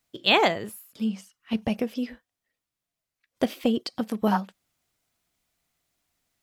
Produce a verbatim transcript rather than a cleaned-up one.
He is. Please, I beg of you. The fate of the world